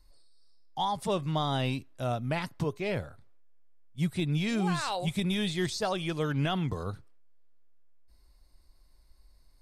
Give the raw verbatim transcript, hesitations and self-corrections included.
off of my uh, MacBook Air. You can use wow. you can use your cellular number